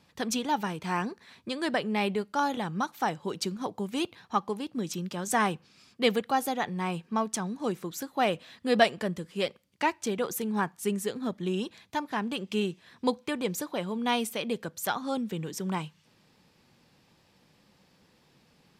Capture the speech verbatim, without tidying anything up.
thậm chí là vài tháng. Những người bệnh này được coi là mắc phải hội chứng hậu Covid hoặc Covid mười chín kéo dài. Để vượt qua giai đoạn này, mau chóng hồi phục sức khỏe, người bệnh cần thực hiện các chế độ sinh hoạt, dinh dưỡng hợp lý, thăm khám định kỳ. Mục tiêu điểm sức khỏe hôm nay sẽ đề cập rõ hơn về nội dung này.